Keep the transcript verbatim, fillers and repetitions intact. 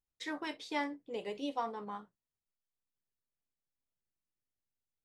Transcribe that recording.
是会偏哪个地方的吗？